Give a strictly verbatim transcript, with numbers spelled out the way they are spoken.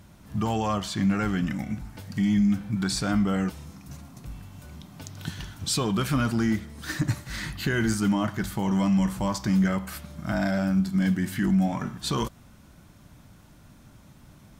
dollars in revenue in December. So definitely here is the market for one more fasting up and maybe a few more. So